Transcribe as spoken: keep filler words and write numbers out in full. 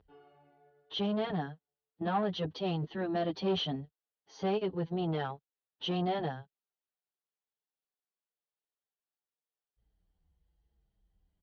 Jnana, knowledge obtained through meditation. Say it with me now, Jnana.